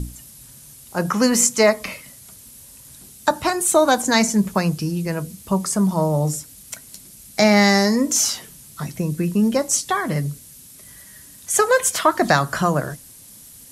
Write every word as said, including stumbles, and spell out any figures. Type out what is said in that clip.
a glue stick, a pencil that's nice and pointy. You're going to poke some holes, and I think we can get started. So let's talk about color.